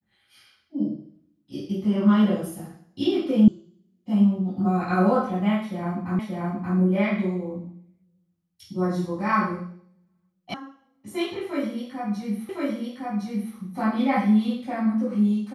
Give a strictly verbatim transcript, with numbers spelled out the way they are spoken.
E e ter uma herança. E tem tem uma a outra, né, que é a a que é a a mulher do do advogado, ela sempre foi rica, de foi rica, de família rica, muito rica.